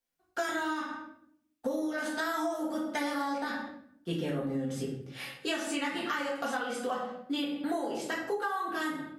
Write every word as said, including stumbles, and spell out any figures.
Karaa. Kuulostaa houkuttelevalta, Kikero myönsi. Jos sinäkin aiot osallistua, niin muista kuka onkaan